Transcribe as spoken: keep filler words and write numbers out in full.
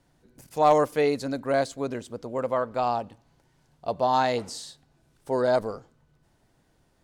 The flower fades and the grass withers, but the word of our God abides forever.